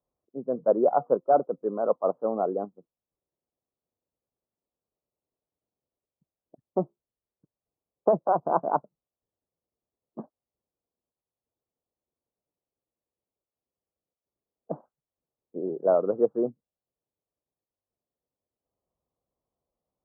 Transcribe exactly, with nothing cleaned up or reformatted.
intentaría acercarte primero para hacer una alianza. Sí, la verdad es que sí.